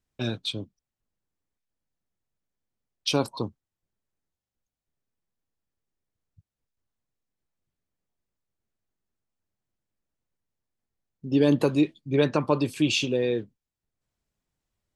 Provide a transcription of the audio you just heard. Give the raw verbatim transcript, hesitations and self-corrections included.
Eh, certo, certo, diventa, di- diventa un po' difficile.